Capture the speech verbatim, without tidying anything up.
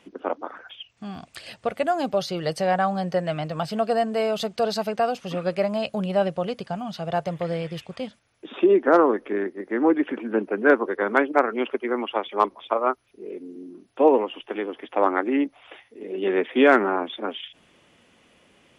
empezar a pagalas. Mm. Por que non é posible chegar a un entendemento? Imagino que dende os sectores afectados, pois o que queren é unidade política, non? Se haberá tempo de discutir. Sí, claro, que, que, que é moi difícil de entender, porque que ademais nas reunións que tivemos a semana pasada, eh, todos os hosteleros que estaban ali, eh, lle decían as, as